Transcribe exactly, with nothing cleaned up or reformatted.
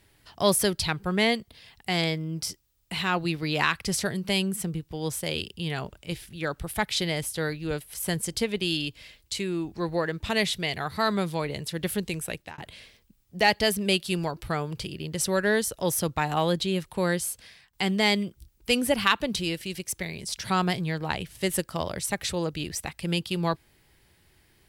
Also temperament and how we react to certain things. Some people will say, you know, if you're a perfectionist or you have sensitivity to reward and punishment or harm avoidance or different things like that, that does make you more prone to eating disorders. Also biology, of course. And then things that happen to you if you've experienced trauma in your life, physical or sexual abuse, that can make you more.